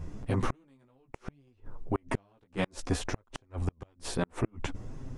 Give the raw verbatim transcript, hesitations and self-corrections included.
In pruning an old tree, we guard against destruction of the buds and fruit.